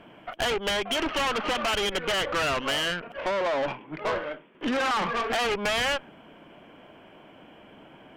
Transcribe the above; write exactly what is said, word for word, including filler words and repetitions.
Hey, man, get a phone to somebody in the background, man. Hold on. Yeah. Hey, man.